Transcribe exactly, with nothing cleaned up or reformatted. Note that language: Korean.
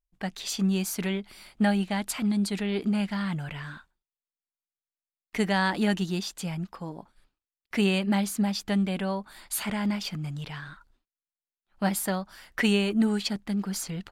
박히신 예수를 너희가 찾는 줄을 내가 아노라. 그가 여기 계시지 않고 그의 말씀하시던 대로 살아나셨느니라. 와서 그의 누우셨던 곳을